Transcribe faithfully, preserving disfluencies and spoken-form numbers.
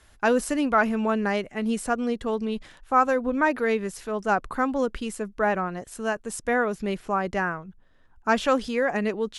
I was sitting by him one night, and he suddenly told me, "Father, when my grave is filled up, crumble a piece of bread on it, so that the sparrows may fly down. I shall hear, and it will